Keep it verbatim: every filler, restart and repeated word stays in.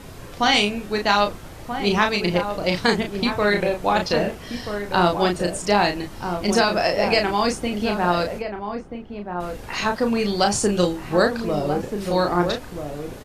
playing without playing me having to hit play on it. People are going to watch it uh, once it's done. Uh, and so I'm, again, I'm always thinking so about again, I'm always thinking about how can we lessen the workload for entrepreneurs.